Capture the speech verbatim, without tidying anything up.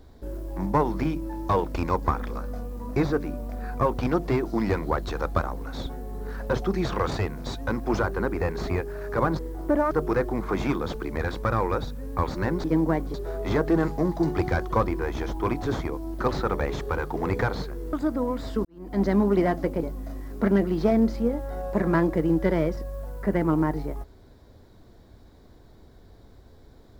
Vol dir el qui no parla, és a dir, el qui no té un llenguatge de paraules. Estudis recents han posat en evidència que abans de poder confegir les primeres paraules, els nens llenguatges ja tenen un complicat codi de gestualització que els serveix per a comunicar-se. Els adults sovint ens hem oblidat d'aquella. Per negligència, per manca d'interès, quedem al marge.